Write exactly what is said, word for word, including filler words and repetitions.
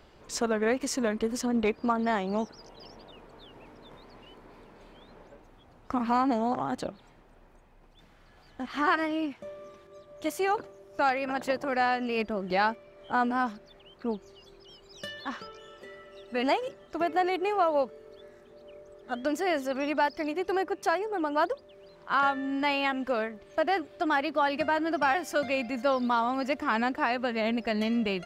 ऐसा लग रहा है किसी लड़के के साथ डेट मारने आई हूँ। कहाँ हो? आ जाओ। हाय, कैसी हो? सॉरी मुझे थोड़ा लेट हो गया। um, हाँ क्यों? नहीं तुम्हें इतना लेट नहीं हुआ। वो अब तुमसे ज़रूरी बात करनी थी। तुम्हें कुछ चाहिए मैं मंगवा दूँ? um, नहीं आई एम गुड। पता है तुम्हारी कॉल के बाद मैं दोबारा सो गई थी तो मामा मुझे खाना खाए बगैर निकलने नहीं दे